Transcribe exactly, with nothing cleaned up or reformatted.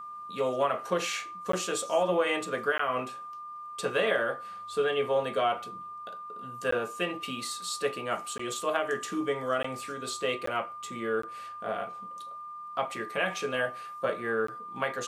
you'll want to push push this all the way into the ground to there, so then you've only got the thin piece sticking up. So you'll still have your tubing running through the stake and up to your uh, up to your connection there, but your micro